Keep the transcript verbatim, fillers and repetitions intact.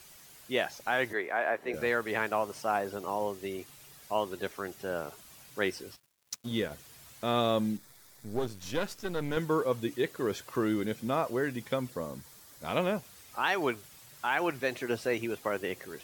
Yes, I agree. I, I think yeah. they are behind all the size and all of the all of the different uh, races. Yeah. Um, was Justin a member of the Icarus crew, and if not, where did he come from? I don't know. I would I would venture to say he was part of the Icarus